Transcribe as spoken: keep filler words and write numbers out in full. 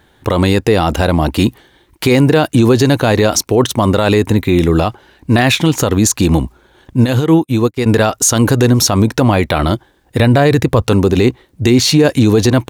പ്രമേയത്തെ ആധാരമാക്കി കേന്ദ്ര യുവജനകാര്യ സ്പോർട്സ് മന്ത്രാലയത്തിന് കീഴിലുള്ള നാഷണൽ സർവീസ് സ്കീമും നെഹ്റു യുവകേന്ദ്ര സംഘഥനും സംയുക്തമായിട്ടാണ് രണ്ടായിരത്തി പത്തൊൻപതിലെ ദേശീയ യുവജന